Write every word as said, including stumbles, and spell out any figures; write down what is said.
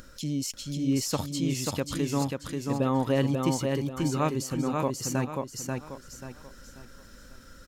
qui, ce qui est sorti jusqu'à présent, jusqu'à présent, eh ben en réalité, c'est peut-être plus grave et ça met encore, ça encore, ça encore.